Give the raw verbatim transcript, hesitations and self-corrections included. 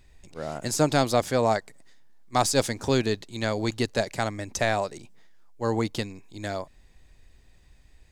Right. And sometimes I feel like, myself included, you know, we get that kind of mentality where we can, you know,